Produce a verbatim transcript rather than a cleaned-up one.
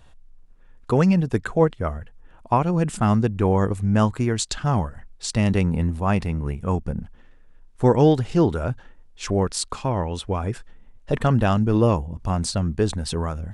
Going into the courtyard, Otto had found the door of Melchior's tower standing invitingly open, for old Hilda, Schwartz Karl's wife, had come down below upon some business or other.